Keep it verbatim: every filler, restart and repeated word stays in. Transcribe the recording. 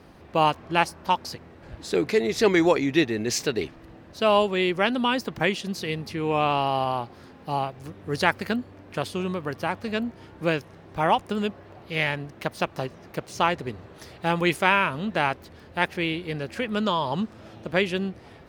but less toxic. So can you tell me what you did in this study? So we randomized the patients into uh, uh, Rezactacin, trastuzumab rezactacin, with pyrophthonib and capecitabine. And we found that actually in the treatment arm, the patient